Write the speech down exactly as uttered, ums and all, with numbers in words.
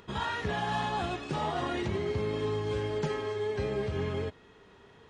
My love for you.